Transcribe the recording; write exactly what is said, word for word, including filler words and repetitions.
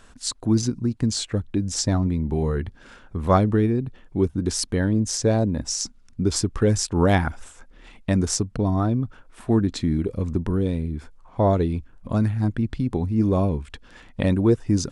exquisitely constructed sounding board vibrated with the despairing sadness, the suppressed wrath, and the sublime fortitude of the brave, haughty, unhappy people he loved, and with his